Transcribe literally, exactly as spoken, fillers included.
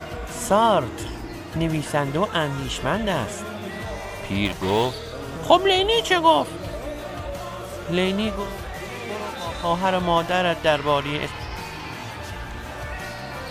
سارتر نویسنده و اندیشمند است. پیر گفت خب لینی چه گفت؟ لینی گفت برو با خواهر مادرت درباره